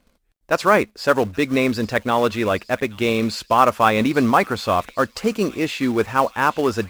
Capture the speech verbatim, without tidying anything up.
That's right, several big names in technology like Epic Games, Spotify, and even Microsoft are taking issue with how Apple is